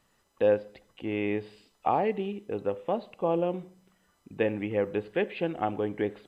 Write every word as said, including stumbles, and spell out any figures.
Test case I D is the first column. Then we have description. I'm going to explain